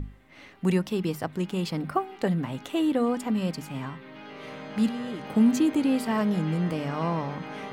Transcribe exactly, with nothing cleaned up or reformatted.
무료 케이비에스 애플리케이션 콩 또는 마이케이로 참여해주세요. 미리 공지드릴 사항이 있는데요.